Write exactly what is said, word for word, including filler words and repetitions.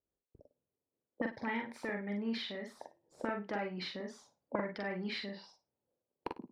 The plants are monoecious, subdioecious, or dioecious.